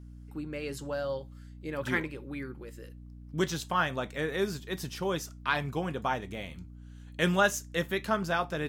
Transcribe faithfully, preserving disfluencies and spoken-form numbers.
we may as well, you know, kind of get weird with it. Which is fine. Like, it is, it's a choice. I'm going to buy the game. Unless, if it comes out that